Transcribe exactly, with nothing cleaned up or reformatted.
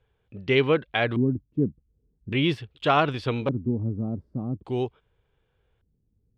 David Edward chip raise چار دسمبر دو ہزار سات کو